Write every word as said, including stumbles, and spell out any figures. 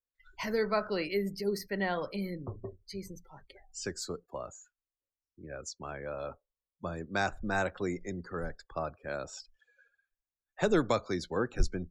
Heather Buckley is Joe Spinell in Jason's podcast. Six foot plus. Yeah, it's my uh, my mathematically incorrect podcast. Heather Buckley's work has been